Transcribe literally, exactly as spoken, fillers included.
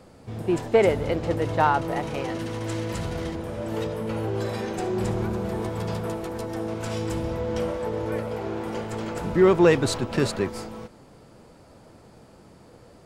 be fitted into the job at hand. Bureau of Labor Statistics